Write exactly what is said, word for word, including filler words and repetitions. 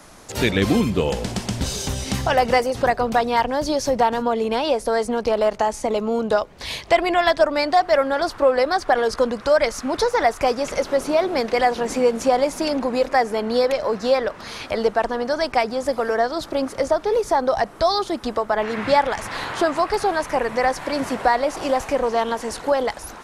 Telemundo. Hola, gracias por acompañarnos. Yo soy Dana Molina y esto es Notialertas Telemundo. Terminó la tormenta, pero no los problemas para los conductores. Muchas de las calles, especialmente las residenciales, siguen cubiertas de nieve o hielo. El Departamento de Calles de Colorado Springs está utilizando a todo su equipo para limpiarlas. Su enfoque son las carreteras principales y las que rodean las escuelas.